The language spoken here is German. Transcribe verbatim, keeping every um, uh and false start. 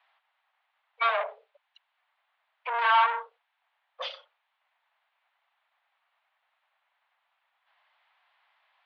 Genau.